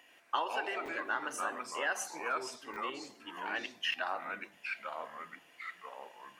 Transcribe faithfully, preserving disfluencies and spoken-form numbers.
Außerdem nahm es an den ersten großen Tourneen in die Vereinigten Staaten mit.